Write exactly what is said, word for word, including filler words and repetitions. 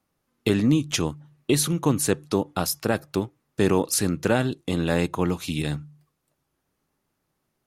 El nicho es un concepto abstracto pero central en la ecología.